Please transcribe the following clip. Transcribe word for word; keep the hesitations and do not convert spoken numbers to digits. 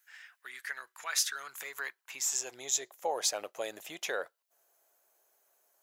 where you can request your own favorite pieces of music for Sound of Play in the future.